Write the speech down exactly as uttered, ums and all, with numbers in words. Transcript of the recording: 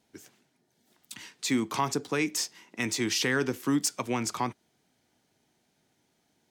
to contemplate and to share the fruits of one's contemplation